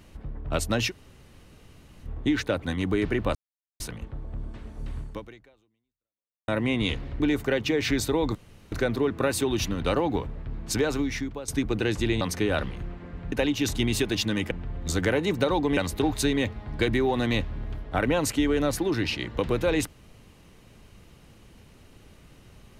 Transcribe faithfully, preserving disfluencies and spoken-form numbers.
оснащен и штатными боеприпасами. По приказу Армении были в кратчайший срок под контроль проселочную дорогу, связывающую посты подразделений Иранской армии, металлическими сеточными, загородив дорогу конструкциями, габионами. Армянские военнослужащие попытались